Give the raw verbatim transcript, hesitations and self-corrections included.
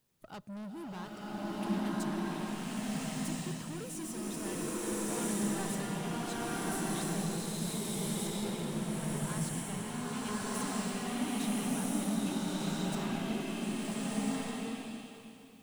अपनी ही बात कहना चाहते हैं, जिसकी थोड़ी सी समझदारी और थोड़ा सा आज की